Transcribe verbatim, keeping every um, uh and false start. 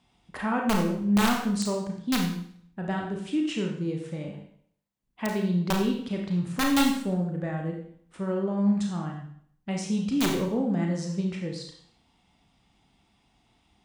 Cardinal now consulted him about the future of the affair, having indeed kept him fully informed about it for a long time, as he did of all matters of interest.